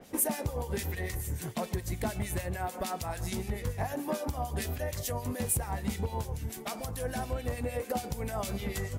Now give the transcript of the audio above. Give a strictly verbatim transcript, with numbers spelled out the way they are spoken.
C'est mon réflexe, en que tu cabisais n'a pas badiner. Un moment réflexion, mais ça li bon. Pas contre la monnaie, n'est qu'un coup n'en y est.